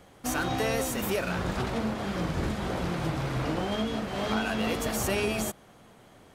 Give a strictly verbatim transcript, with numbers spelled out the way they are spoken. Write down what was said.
Antes se cierra. A la derecha seis.